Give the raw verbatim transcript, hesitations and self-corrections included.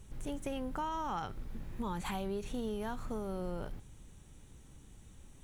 จริงๆก็หมอใช้วิธีก็คือ